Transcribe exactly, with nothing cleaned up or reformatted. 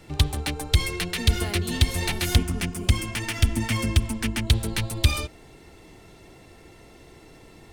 Une valise à ses côtés.